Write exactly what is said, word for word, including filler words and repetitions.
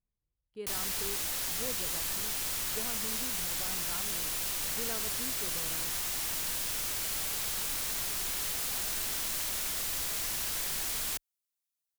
کہ رامٹیک وہ جگہ تھی جہاں ہندو بھگوان رام نے ضلع وطنی کے دوران